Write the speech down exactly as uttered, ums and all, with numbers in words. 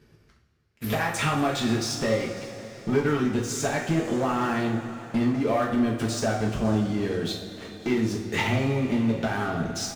That's how much is at stake. Literally the second line in the argument for seven twenty years is hanging in the balance.